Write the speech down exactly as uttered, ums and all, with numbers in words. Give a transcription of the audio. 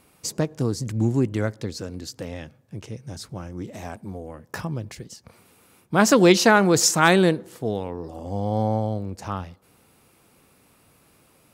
expect those movie directors to understand. Okay, that's why we add more commentaries. Master Wei Shan was silent for a long time.